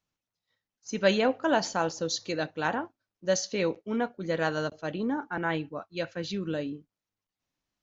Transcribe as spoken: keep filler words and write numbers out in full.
Si veieu que la salsa us queda clara, desfeu una cullerada de farina en aigua i afegiu-la-hi.